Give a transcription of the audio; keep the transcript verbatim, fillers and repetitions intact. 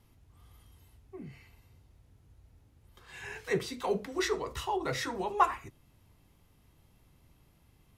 那批狗不是我偷的，是我买的。